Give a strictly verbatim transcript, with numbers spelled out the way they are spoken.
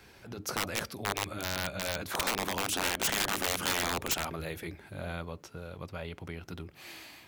Dat gaat echt om uh, uh, het vergroten van onze bescherming van een vrije open samenleving. Uh, wat, uh, wat wij hier proberen te doen.